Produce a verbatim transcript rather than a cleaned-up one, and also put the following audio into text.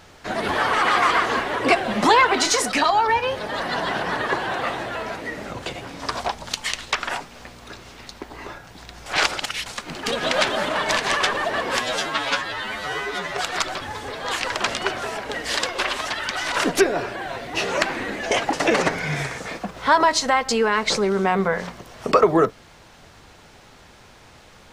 Blair, would you just go already? Okay. How much of that do you actually remember? About a word of